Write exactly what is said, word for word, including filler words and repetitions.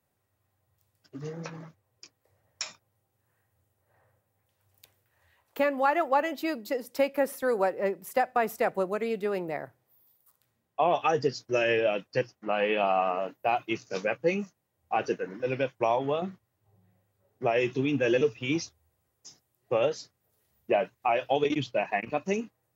Ken, why don't why don't you just take us through what uh, step by step? What what are you doing there? Oh, I just like uh, just like uh, that is the wrapping. I just a little bit flour, like doing the little piece first. Yeah, I always use the hand cutting.